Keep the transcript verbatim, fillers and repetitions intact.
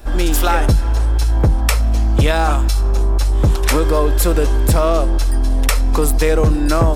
Me fly. Yeah, we'll go to the top, cause they don't know.